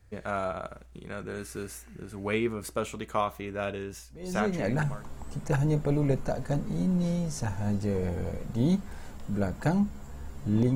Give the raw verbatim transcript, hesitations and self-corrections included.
uh, you know, there's this there's a wave of specialty coffee that is saturating the market. Kita hanya perlu letakkan ini sahaja di belakang link